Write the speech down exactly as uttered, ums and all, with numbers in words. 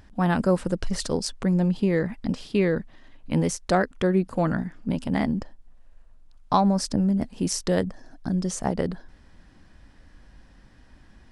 Why not go for the pistols, bring them here and here, in this dark, dirty corner, make an end? Almost a minute he stood, undecided.